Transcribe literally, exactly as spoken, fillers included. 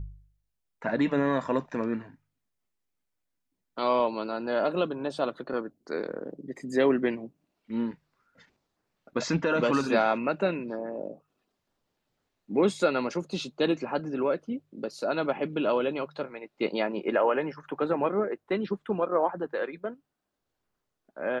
تقريبا انا خلطت ما بينهم. اه، ما انا أنا اغلب الناس على فكره بت... بتتزاول بينهم. امم بس انت إيه رايك في ولاد بس رزق؟ عامه، بص انا ما شفتش التالت لحد دلوقتي، بس انا بحب الاولاني اكتر من التاني. يعني الاولاني شفته كذا مره، التاني شفته مره واحده تقريبا.